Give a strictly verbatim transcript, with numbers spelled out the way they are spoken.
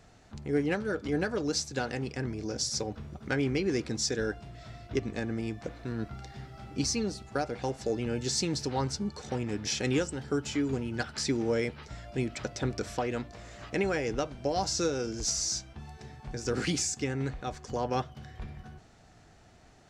You're, you're never you're never listed on any enemy list, so I mean maybe they consider it an enemy, but hmm, he seems rather helpful. You know, he just seems to want some coinage, and he doesn't hurt you when he knocks you away when you attempt to fight him. Anyway, the bosses is the reskin of Klava.